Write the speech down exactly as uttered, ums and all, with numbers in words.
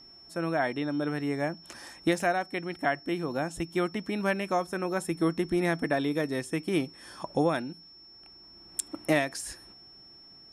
Option होगा ID number भरिएगा, यह सारा आपके एडमिट कार्ड पे ही होगा। सिक्योरिटी पिन भरने का ऑप्शन होगा, सिक्योरिटी पिन यहाँ पे डालिएगा जैसे कि वन एक्स